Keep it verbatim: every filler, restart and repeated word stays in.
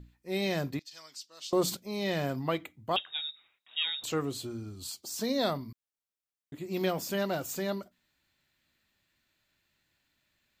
and detailing specialist, and Mike Bob Services. Sam, you can email Sam at sam